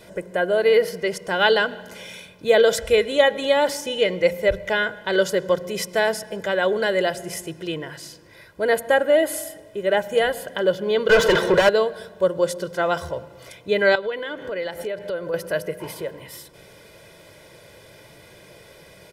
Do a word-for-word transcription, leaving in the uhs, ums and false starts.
espectadores de esta gala y a los que día a día siguen de cerca a los deportistas en cada una de las disciplinas. Buenas tardes y gracias a los miembros del jurado por vuestro trabajo y enhorabuena por el acierto en vuestras decisiones.